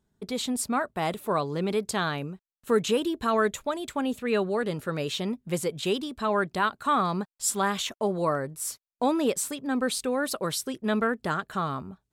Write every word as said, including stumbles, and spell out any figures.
Edition smart bed for a limited time. For J D Power twenty twenty-three award information, visit j d power dot com slash awards. Only at Sleep Number stores or sleep number dot com.